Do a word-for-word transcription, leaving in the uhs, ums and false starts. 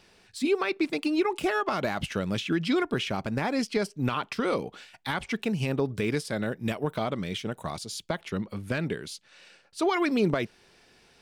So you might be thinking you don't care about Apstra unless you're a Juniper shop, and that is just not true. Apstra can handle data center network automation across a spectrum of vendors. So what do we mean by